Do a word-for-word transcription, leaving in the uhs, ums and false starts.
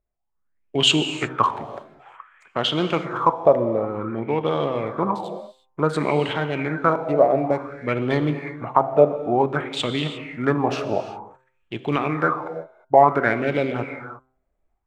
وسوء التخطيط. فعشان انت تتخطى ال- الموضوع ده يا توماس، لازم اول حاجه ان انت يبقى عندك برنامج محدد واضح صريح للمشروع. يكون عندك بعض العماله اللي